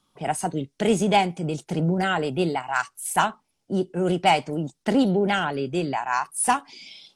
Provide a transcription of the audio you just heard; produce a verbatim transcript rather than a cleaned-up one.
che era stato il presidente del Tribunale della Razza, lo ripeto, il Tribunale della Razza,